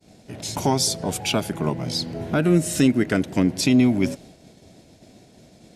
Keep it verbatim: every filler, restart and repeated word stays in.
cause of traffic robbers. I don't think we can continue with